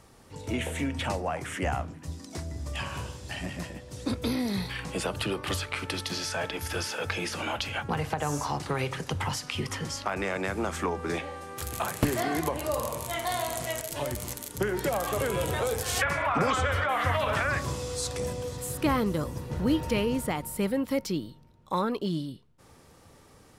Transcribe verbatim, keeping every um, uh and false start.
a future wife, yeah. It's up to the prosecutors to decide if there's a case or not here. What if I don't cooperate with the prosecutors? I need a floor, please. Scandal. Scandal. Weekdays at seven thirty on E!